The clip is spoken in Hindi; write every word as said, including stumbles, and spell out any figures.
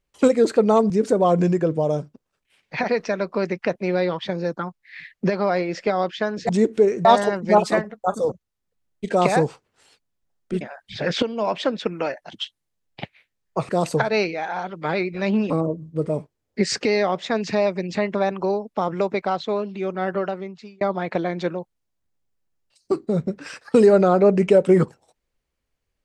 लेकिन उसका नाम जीभ से बाहर नहीं निकल पा रहा। अरे चलो कोई दिक्कत नहीं भाई, ऑप्शन देता हूँ। देखो भाई इसके ऑप्शन जीभ पे है पिकासो पिकासो विंसेंट। पिकासो क्या? पिकासो यार सुन लो, ऑप्शन सुन लो यार। पिकासो। अरे यार भाई नहीं। हाँ बताओ। इसके ऑप्शंस है विंसेंट वैन गो, Pablo Picasso, Leonardo da Vinci या माइकल एंजेलो। Leonardo DiCaprio.